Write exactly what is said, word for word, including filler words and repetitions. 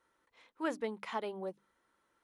who has been cutting with